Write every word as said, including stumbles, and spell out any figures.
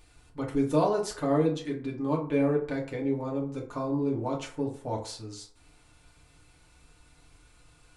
But with all its courage, it did not dare attack any one of the calmly watchful foxes.